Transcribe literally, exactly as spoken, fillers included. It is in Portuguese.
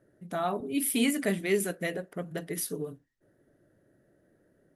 e tal, e física, às vezes, até da própria da pessoa.